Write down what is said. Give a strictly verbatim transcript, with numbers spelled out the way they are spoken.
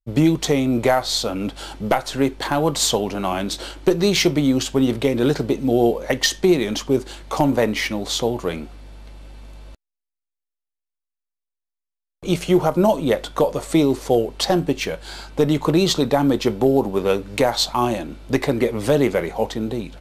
butane gas and battery powered soldering irons, but these should be used when you've gained a little bit more experience with conventional soldering. If you have not yet got the feel for temperature, then you could easily damage a board with a gas iron. They can get very, very hot indeed.